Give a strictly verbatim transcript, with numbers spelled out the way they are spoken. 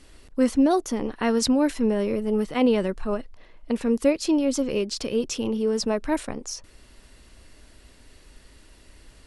With Milton, I was more familiar than with any other poet, and from thirteen years of age to eighteen he was my preference.